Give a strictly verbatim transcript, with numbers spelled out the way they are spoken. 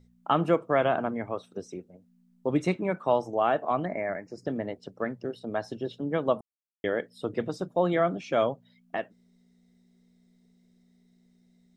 I'm Joe Peretta, and I'm your host for this evening. We'll be taking your calls live on the air in just a minute to bring through some messages from your loved spirit. So give us a call here on the show at